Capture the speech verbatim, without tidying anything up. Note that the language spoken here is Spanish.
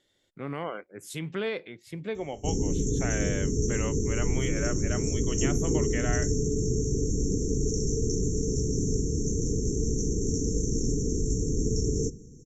No, no, es simple, es simple como pocos. O sea, eh, pero era muy, era, era muy coñazo porque era.